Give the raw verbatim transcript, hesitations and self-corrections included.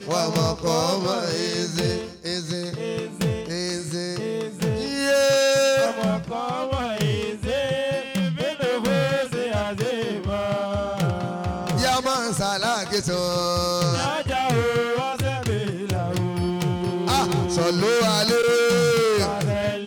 ومقام إذن إذن إذن ومقام إذن بالنفوس عظيما يا من سلكته نجاه وسبيله صلوا عليه